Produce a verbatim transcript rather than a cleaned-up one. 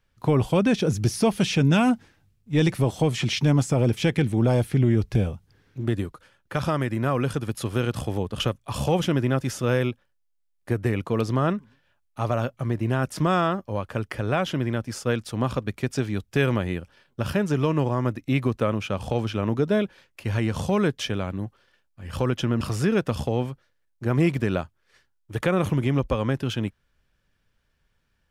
כל חודש, אז בסוף השנה יהיה לי כבר חוב של שנים עשר אלף שקל ואולי אפילו יותר. בדיוק. ככה המדינה הולכת וצוברת חובות. עכשיו, החוב של מדינת ישראל גדל כל הזמן, אבל המדינה עצמה, או הכלכלה של מדינת ישראל, צומחת בקצב יותר מהיר. לכן זה לא נורא מדאיג אותנו שהחוב שלנו גדל, כי היכולת שלנו, היכולת של מחזיר את החוב, גם היא גדלה. וכאן אנחנו מגיעים לפרמטר שנקרא,